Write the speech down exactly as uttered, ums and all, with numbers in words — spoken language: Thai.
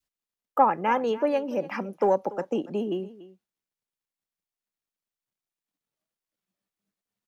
ก่อนหน้านี้ก็ยังเห็นทำตัวปกติดี